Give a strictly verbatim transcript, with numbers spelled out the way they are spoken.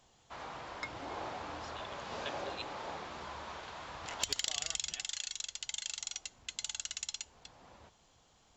Spara, ne?